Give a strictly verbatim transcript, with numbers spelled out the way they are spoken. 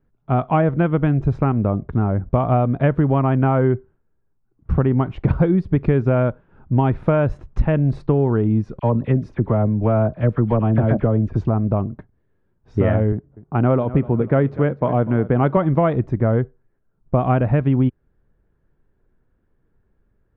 Uh, I have never been to Slam Dunk, no. But um, everyone I know pretty much goes because uh, my first ten stories on Instagram were everyone I know going to Slam Dunk. So yeah. I know a lot of people that go to it, but I've never been. I got invited to go, but I had a heavy week.